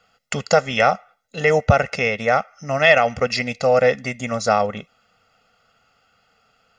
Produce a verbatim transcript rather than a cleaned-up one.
Tuttavia, l'Euparkeria non era un progenitore di dinosauri.